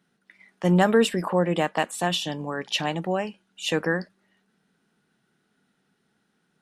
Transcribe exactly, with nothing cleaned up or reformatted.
The numbers recorded at that session were "China Boy", "Sugar?